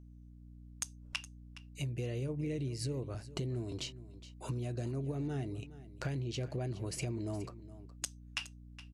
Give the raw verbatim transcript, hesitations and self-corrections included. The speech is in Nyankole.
Embeera y'obwire erizooba tenungi, omuyaga n'ogw'amaani kandi nihaija kuba nihoosya munonga.